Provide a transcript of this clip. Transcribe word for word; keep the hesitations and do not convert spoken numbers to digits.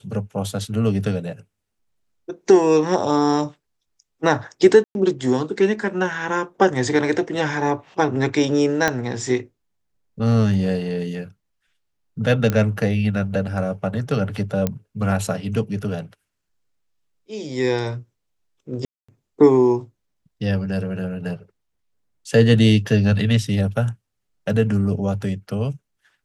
berproses dulu gitu kan ya. Betul, heeh. Nah, kita tuh berjuang tuh kayaknya karena harapan nggak sih? Karena kita punya harapan, punya keinginan nggak sih? Oh iya iya iya. Dan dengan keinginan dan harapan itu kan kita merasa hidup gitu kan. Iya, gitu. Ya benar benar benar. Saya jadi keinget ini sih apa? Ada dulu waktu itu